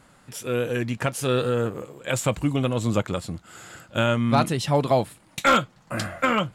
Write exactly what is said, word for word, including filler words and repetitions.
äh, die Katze äh, erst verprügeln, dann aus dem Sack lassen. Ähm, Warte, ich hau drauf.